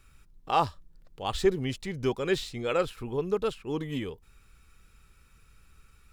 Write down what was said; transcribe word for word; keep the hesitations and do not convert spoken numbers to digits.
আহ্, পাশের মিষ্টির দোকানের সিঙাড়ার সুগন্ধটা স্বর্গীয়।